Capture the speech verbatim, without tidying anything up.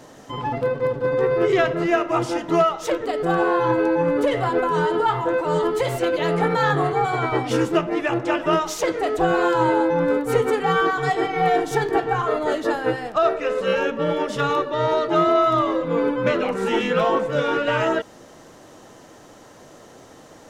Viens, viens voir chez toi. Je t'attends, tu vas pas avoir encore. Tu sais bien que maman. Juste un petit verre de Calvin. Je t'attends, si tu l'as rêvé, je ne te pardonnerai jamais. Ok, c'est bon, j'abandonne. Mais dans le silence de la